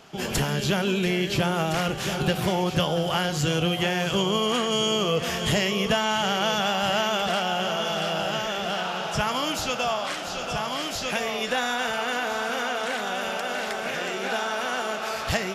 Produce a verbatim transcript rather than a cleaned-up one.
تجلی کرد خدا از روی او حیدر. تمام شد تمام شد حیدر.